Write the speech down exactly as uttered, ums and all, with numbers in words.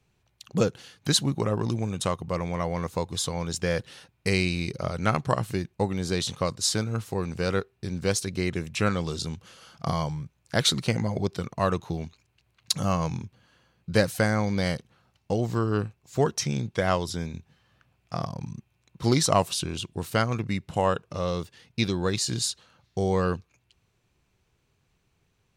But this week, what I really wanted to talk about and what I want to focus on is that a uh, nonprofit organization called the Center for Inve- Investigative Journalism um, actually came out with an article um, that found that over fourteen thousand um, police officers were found to be part of either racist or